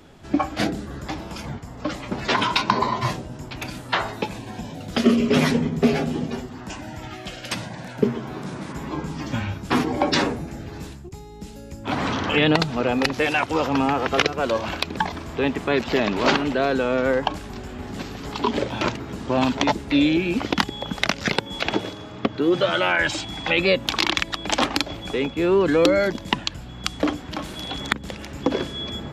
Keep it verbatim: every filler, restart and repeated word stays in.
Ayan o, marami rin tayo nakuha ka mga kakalakal o. twenty-five cent, one dollar, one fifty, two dollars, make it. Thank you Lord.